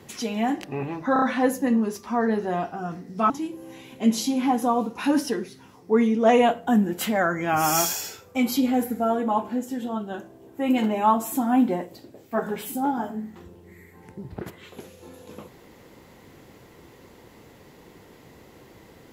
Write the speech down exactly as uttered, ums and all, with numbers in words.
Jan, mm-hmm. her husband was part of the um, volunteer, and she has all the posters where you lay up on the chair, yeah. And she has the volleyball posters on the thing, and they all signed it for her son.